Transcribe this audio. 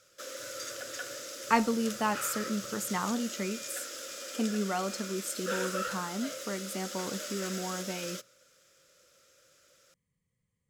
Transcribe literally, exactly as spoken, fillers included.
I believe that certain personality traits can be relatively stable over time. For example, if you are more of a